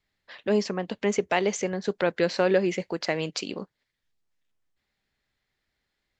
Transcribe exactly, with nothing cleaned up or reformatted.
Los instrumentos principales tienen sus propios solos y se escucha bien chivo.